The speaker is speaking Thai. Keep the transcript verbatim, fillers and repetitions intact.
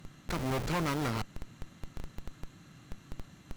กับเงินเท่านั้นเหรอ